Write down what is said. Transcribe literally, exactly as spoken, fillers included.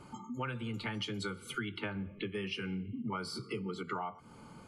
One of the intentions of three ten division was it was a drop